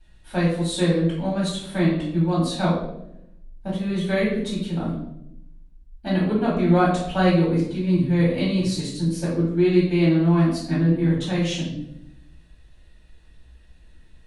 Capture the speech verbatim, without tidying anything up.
faithful servant, almost a friend who wants help, but who is very particular. And it would not be right to plague her with giving her any assistance that would really be an annoyance and an irritation.